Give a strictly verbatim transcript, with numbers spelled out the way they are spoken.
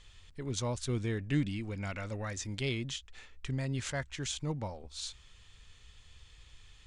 It was also their duty, when not otherwise engaged, to manufacture snowballs.